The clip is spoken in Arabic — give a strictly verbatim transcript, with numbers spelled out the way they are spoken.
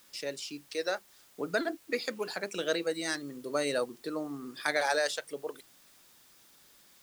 شال شيك كده. والبنات بيحبوا الحاجات الغريبة دي يعني، من دبي لو جبت لهم حاجة عليها شكل برج